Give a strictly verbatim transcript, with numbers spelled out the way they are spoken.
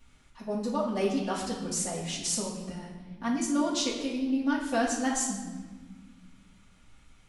I wonder what Lady Lufton would say if she saw me there, and his lordship giving me my first lesson.